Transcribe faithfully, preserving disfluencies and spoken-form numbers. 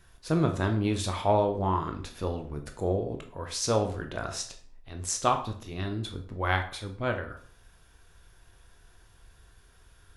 Some of them used a hollow wand filled with gold or silver dust and stopped at the ends with wax or butter.